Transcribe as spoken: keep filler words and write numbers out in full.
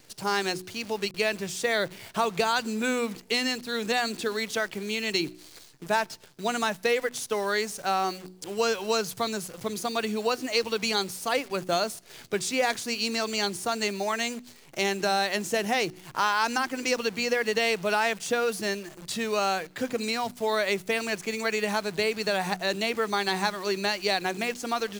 time as people began to share how God moved in and through them to reach our community. In fact, one of my favorite stories um, was, was from this from somebody who wasn't able to be on site with us, but she actually emailed me on Sunday morning and uh, and said, hey, I'm not going to be able to be there today, but I have chosen to uh, cook a meal for a family that's getting ready to have a baby that I ha- a neighbor of mine I haven't really met yet, and I've made some other